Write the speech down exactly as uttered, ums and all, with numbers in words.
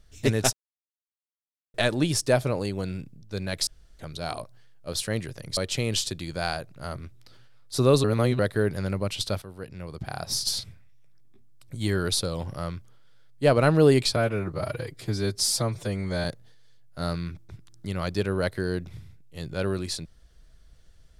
And it's at least definitely when the next comes out of Stranger Things. So I changed to do that. Um, so those are in the record, and then a bunch of stuff I've written over the past year or so. Um, yeah, but I'm really excited about it because it's something that, um, you know, I did a record in, that I released in